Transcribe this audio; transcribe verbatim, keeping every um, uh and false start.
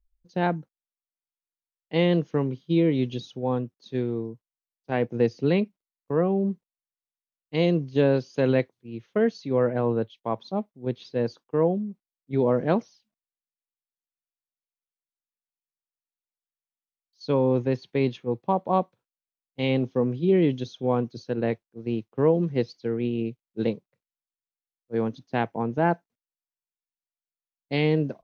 tab. And from here, you just want to type this link, Chrome, and just select the first U R L that pops up, which says Chrome U R Ls. So this page will pop up, and from here, you just want to select the Chrome history link. So you want to tap on that. And